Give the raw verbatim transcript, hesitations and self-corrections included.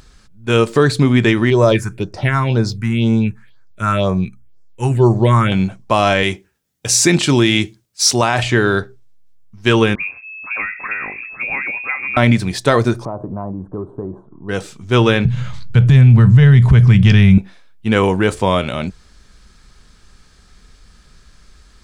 the first movie, they realize that the town is being um, overrun by essentially slasher villain. nineties, and we start with the classic nineties Ghostface riff villain, but then we're very quickly getting, you know, a riff on on